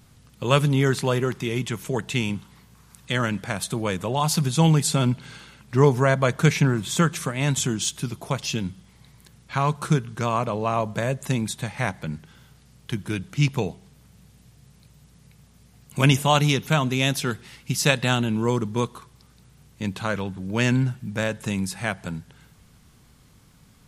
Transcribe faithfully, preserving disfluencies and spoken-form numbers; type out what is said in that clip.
Eleven years later, at the age of fourteen, Aaron passed away. The loss of his only son drove Rabbi Kushner to search for answers to the question, how could God allow bad things to happen to good people? When he thought he had found the answer, he sat down and wrote a book entitled When Bad Things Happen